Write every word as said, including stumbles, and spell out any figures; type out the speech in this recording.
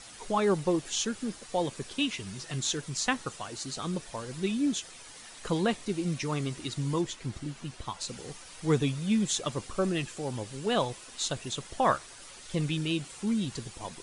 require both certain qualifications and certain sacrifices on the part of the user. Collective enjoyment is most completely possible where the use of a permanent form of wealth, such as a park, can be made free to the public.